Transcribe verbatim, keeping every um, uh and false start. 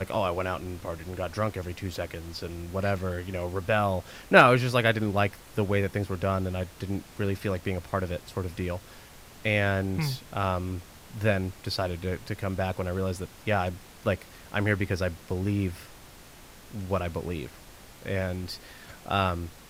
like, oh, I went out and partied and got drunk every two seconds and whatever, you know, rebel. No, it was just like I didn't like the way that things were done, and I didn't really feel like being a part of it, sort of deal. And hmm. um, then decided to, to come back when I realized that, yeah, I, like, I'm here because I believe what I believe. And um,